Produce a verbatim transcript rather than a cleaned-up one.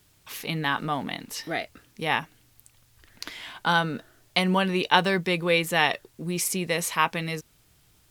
in that moment. Right. Yeah. Um, and one of the other big ways that we see this happen is